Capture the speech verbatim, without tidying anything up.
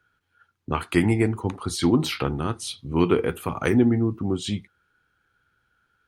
Nach gängigen Kompressionsstandards würde etwa eine Minute Musik